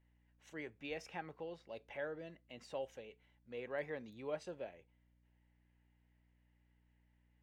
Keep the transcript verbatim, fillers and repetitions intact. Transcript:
free of B S chemicals like paraben and sulfate, made right here in the U S of A.